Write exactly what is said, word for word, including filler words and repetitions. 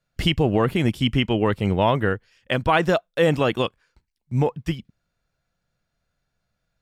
people working. They keep people working longer. And by the and like, look, mo- the